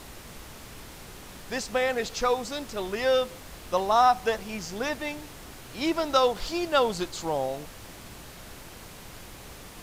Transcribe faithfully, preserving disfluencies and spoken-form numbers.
This man has chosen to live the life that he's living, even though he knows it's wrong,